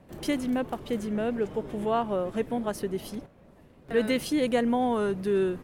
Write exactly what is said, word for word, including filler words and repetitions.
Pied d'immeuble par pied d'immeuble pour pouvoir répondre à ce défi. Le défi également de